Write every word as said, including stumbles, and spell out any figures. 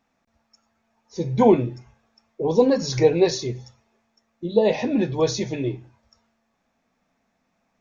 Teddun, wwḍen ad zegren asif, yella iḥemmel-d wasif-nni.